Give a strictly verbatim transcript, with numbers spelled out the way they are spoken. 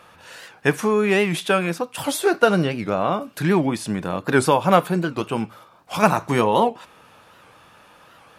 에프에이 시장에서 철수했다는 얘기가 들려오고 있습니다. 그래서 하나 팬들도 좀 화가 났고요.